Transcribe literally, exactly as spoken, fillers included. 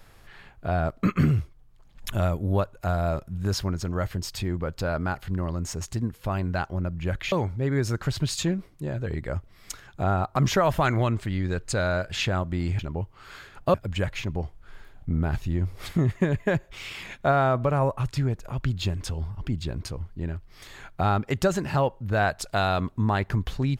uh, uh, what uh, this one is in reference to, but uh, Matt from New Orleans says, didn't find that one objectionable. Oh, maybe it was the Christmas tune? Yeah, there you go. Uh, I'm sure I'll find one for you that uh, shall be objectionable. Oh, objectionable, Matthew. uh, but I'll I'll do it. I'll be gentle. I'll be gentle, you know. Um, it doesn't help that um, my complete